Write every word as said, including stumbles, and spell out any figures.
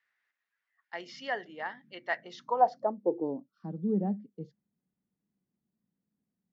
Aisialdia eta eskolaz kanpoko jarduerak eskaintzen dituzte.